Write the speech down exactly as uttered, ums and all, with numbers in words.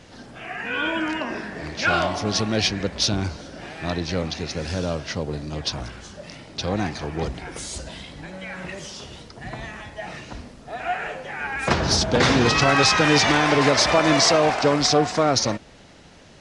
Trying for a submission, but uh, Marty Jones gets that head out of trouble in no time. Toe and ankle, Wood. Spin, he was trying to spin his man, but he got spun himself. Jones so fast on